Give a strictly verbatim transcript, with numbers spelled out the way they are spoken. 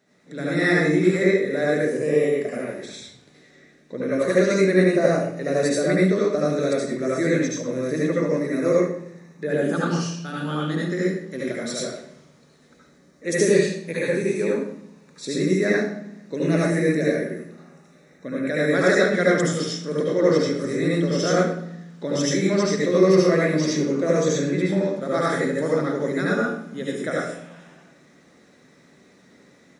Planea y dirige la R C C Canarias. Con el objeto de incrementar el adiestramiento tanto de las tripulaciones como del centro coordinador, realizamos anualmente el CANSAR. Este ejercicio se inicia con un accidente aéreo, con el que además de aplicar nuestros protocolos y procedimientos S A R, conseguimos que todos los organismos involucrados en el mismo trabajen de forma coordinada y eficaz.